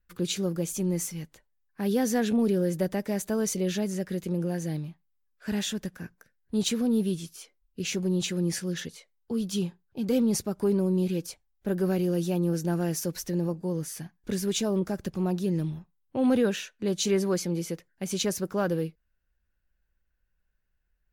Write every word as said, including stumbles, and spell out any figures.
включила в гостиной свет. А я зажмурилась, да так и осталась лежать с закрытыми глазами. Хорошо-то как. Ничего не видеть, еще бы ничего не слышать. «Уйди и дай мне спокойно умереть», — проговорила я, не узнавая собственного голоса. Прозвучал он как-то по-могильному. «Умрешь лет через восемьдесят, а сейчас выкладывай».